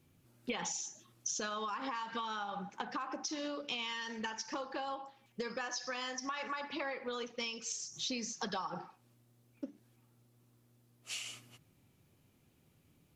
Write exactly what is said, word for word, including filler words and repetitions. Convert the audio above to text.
Yes. So I have um, a cockatoo, and that's Coco. They're best friends. My, my parrot really thinks she's a dog.